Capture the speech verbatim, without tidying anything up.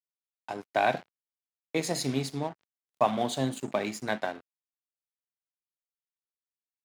Altar es asimismo famosa en su país natal.